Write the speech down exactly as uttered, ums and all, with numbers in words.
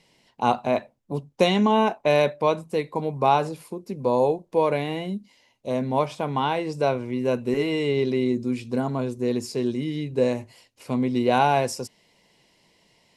A- é, o tema é, pode ter como base futebol, porém é, mostra mais da vida dele, dos dramas dele ser líder, familiar, essas